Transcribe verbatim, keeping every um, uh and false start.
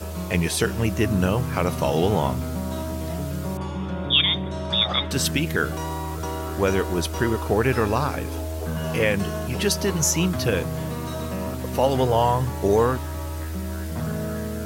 and you certainly didn't know how to follow along. To speaker, whether it was pre-recorded or live, and you just didn't seem to follow along, or